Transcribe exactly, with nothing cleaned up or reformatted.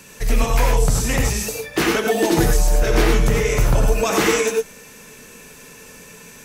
Snitches, never more riches, never do dead. Over my head.